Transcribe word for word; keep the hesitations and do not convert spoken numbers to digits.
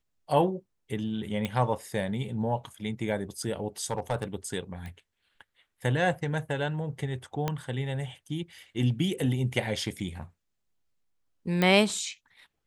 او ال... يعني هذا الثاني، المواقف اللي انت قاعده بتصير او التصرفات اللي بتصير معك. ثلاثة مثلا ممكن تكون، خلينا نحكي، البيئة اللي انت عايشة فيها. ماشي.